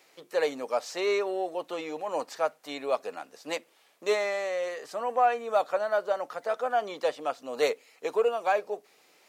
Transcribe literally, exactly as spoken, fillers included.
言ったらいいのか、西欧語というものを使っているわけなんですね。でその場合には必ずあのカタカナにいたしますので、これが外国